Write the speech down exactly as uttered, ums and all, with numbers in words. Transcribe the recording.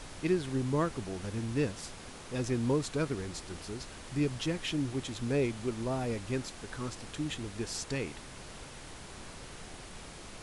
It is remarkable that in this, as in most other instances, the objection which is made would lie against the constitution of this state.